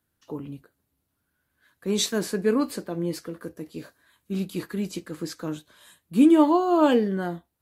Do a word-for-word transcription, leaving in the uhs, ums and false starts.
школьник. Конечно, соберутся там несколько таких великих критиков и скажут: гениально!